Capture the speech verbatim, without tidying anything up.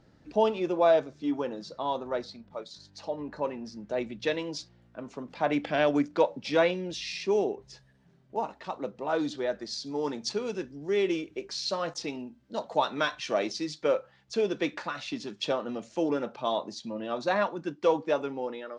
Point you the way of a few winners are the Racing Post's Tom Collins and David Jennings. And from Paddy Power, we've got James Short. What a couple of blows we had this morning. Two of the really exciting, not quite match races, but two of the big clashes of Cheltenham have fallen apart this morning. I was out with the dog the other morning and I